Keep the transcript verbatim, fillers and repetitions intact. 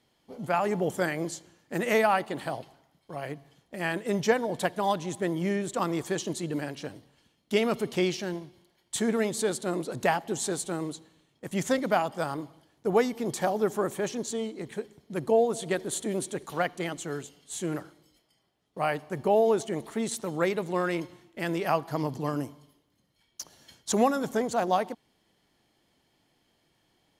valuable things, and A I can help, right? And in general, technology has been used on the efficiency dimension. Gamification, tutoring systems, adaptive systems. If you think about them, the way you can tell they're for efficiency, it could, the goal is to get the students to correct answers sooner, right? The goal is to increase the rate of learning and the outcome of learning. So one of the things I like